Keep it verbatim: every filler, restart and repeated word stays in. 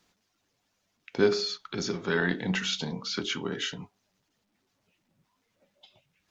This is a very interesting situation.